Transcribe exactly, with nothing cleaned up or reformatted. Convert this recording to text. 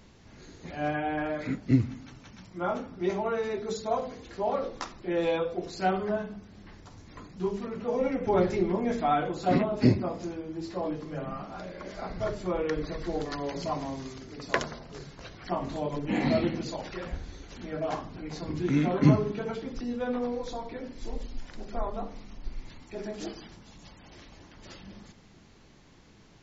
Eh, men vi har Gustav kvar. Eh, och sen då, då håller du på en timme ungefär. Och sen har jag tänkt att uh, vi ska ha lite mer äh, öppet för liksom, frågor och samman, liksom, samtal och byta lite saker med varandra. Liksom byta de här olika perspektiven och, och saker så, och för alla. Helt enkelt.